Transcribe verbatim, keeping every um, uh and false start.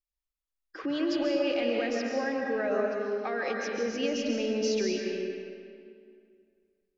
Queensway and Westbourne Grove are its busiest main street.